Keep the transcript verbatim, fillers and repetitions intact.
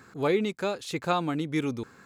ವೈಣಿಖ ಶಿಖಾಮಣಿ ಬಿರುದು.